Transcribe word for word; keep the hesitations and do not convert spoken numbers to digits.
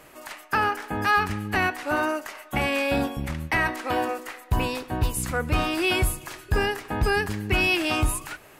A, a, apple. A, apple. B is for bees. B, b, bees.